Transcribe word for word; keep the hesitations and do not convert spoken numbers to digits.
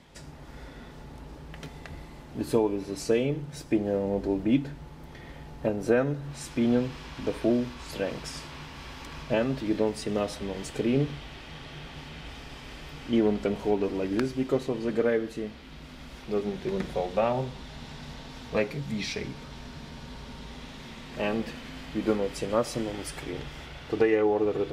It's always the same, spinning a little bit and then spinning the full strength. And you don't see nothing on screen. Even can hold it like this because of the gravity. Doesn't even fall down, like a V shape. And you do not see nothing on the screen. Today I ordered